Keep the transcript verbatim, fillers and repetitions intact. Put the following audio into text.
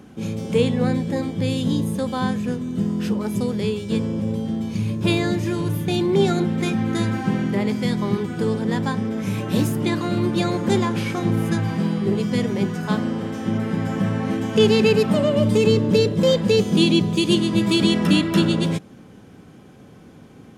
Des lointains pays sauvages, chaud ensoleillés. Et un jour s'est mis en tête d'aller faire un tour là-bas, espérant bien que la chance nous lui permettra.